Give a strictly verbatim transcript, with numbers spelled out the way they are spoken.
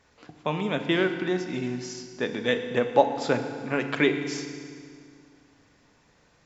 For me, my favorite place is that that that box one, you know, the crates.